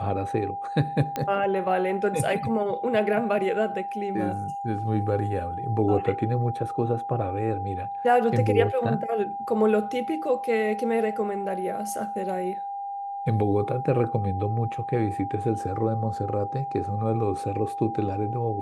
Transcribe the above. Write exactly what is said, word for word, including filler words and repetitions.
bajar a cero. Vale, vale. Entonces hay como una gran variedad de Es, climas. es muy variable. Bogotá Vale. tiene muchas cosas para ver. Mira, Claro, te en quería Bogotá, preguntar, como lo típico que, que me recomendarías hacer ahí. en Bogotá te recomiendo mucho que visites el Cerro de Monserrate, que es uno de los cerros tutelares de Bogotá.